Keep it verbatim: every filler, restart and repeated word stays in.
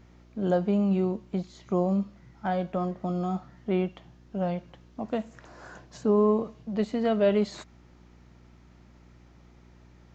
loving you is wrong, I don't wanna read right. Okay, so this is a very